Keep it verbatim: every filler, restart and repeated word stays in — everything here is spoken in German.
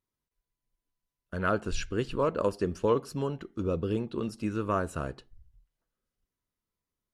Ein altes Sprichwort aus dem Volksmund überbringt uns diese Weisheit.